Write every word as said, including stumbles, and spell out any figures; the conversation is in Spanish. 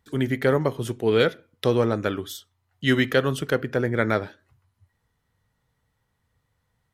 Unificaron bajo su poder todo al-Ándalus y ubicaron su capital en Granada.